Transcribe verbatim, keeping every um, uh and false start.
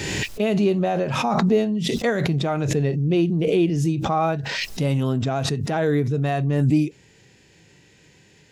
Andy and Matt at Hawk Binge, Eric and Jonathan at Maiden A to Z Pod, Daniel and Josh at Diary of the Madmen, the